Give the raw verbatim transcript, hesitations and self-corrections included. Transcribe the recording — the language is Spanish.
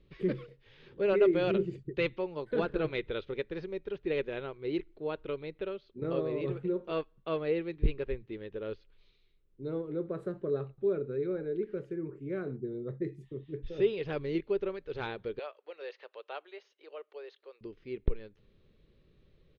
¿Qué? Bueno, no, ¿Qué? peor. Te pongo cuatro metros, porque tres metros tiene que tener. No, medir cuatro metros no, o, medir, no, o, o medir veinticinco centímetros. No, no pasás por las puertas. Digo, bueno, elijo ser un gigante, me parece. Sí, o sea, medir cuatro metros. O sea, pero claro, bueno, descapotables igual puedes conducir poniendo